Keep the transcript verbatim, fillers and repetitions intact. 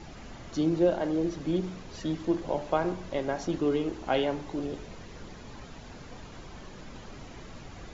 ginger onions beef, seafood hor fun, and nasi goreng ayam kunyit.